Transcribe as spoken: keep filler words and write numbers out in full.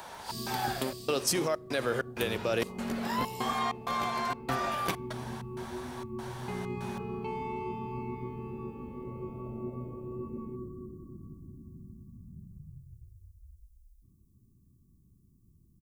A little too hard, never hurt anybody.